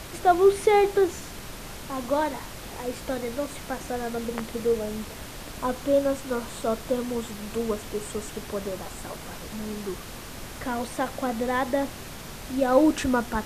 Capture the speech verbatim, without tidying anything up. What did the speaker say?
estavam certas. Agora, a história não se passará no Brinquedolândia. Apenas nós só temos duas pessoas que poderão salvar o mundo. Calça Quadrada e a última patrulha.